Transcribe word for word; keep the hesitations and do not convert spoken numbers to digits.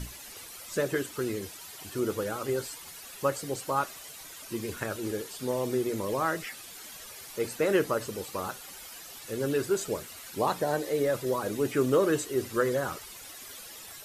Center is pretty intuitively obvious. Flexible spot, you can have either small, medium, or large. Expanded flexible spot. And then there's this one, lock on A F wide, which you'll notice is grayed out.